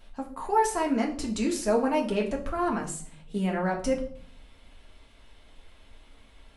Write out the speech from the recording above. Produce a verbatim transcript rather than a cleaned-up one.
"Of course I meant to do so when I gave the promise," he interrupted.